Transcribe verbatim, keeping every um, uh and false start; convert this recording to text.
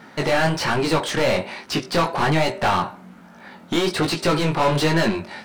대한 장기 적출에 직접 관여했다. 이 조직적인 범죄는